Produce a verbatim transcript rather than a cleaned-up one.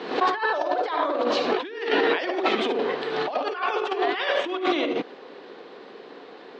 나도 오자고 알고 있죠. 어떤 아버지 좀 소리